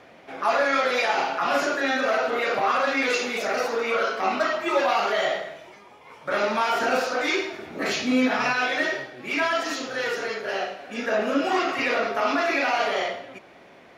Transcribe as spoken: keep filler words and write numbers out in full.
அவர்களுடைய அம்சத்திலிருந்து வரக்கூடிய பார்வதி லட்சுமி சரஸ்வதியோட கம்பத்தியோவாக பிரம்மா சரஸ்வதி லட்சுமி நாராயணன் மீனாட்சி சுந்தரேஸ்வரர் என்ற இந்த மும்மூர்த்திகளும் தம்பதிகளாக